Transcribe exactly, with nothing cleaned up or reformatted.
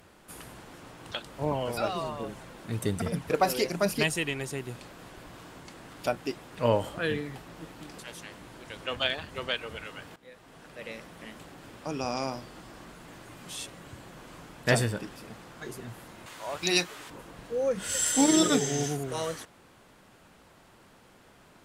Oh. Nanti nanti. Ke depan sikit, ke depan sikit. Nice idea, nice idea. Cantik. Oh. Drop back ya, drop back, drop back, drop back. Ya, ada. Alah. Nice, nice. Oh, clear je. Oi.